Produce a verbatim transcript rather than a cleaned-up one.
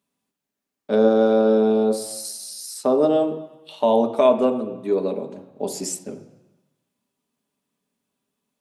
Ee, sanırım halka ada mı diyorlar ona, o sistemi.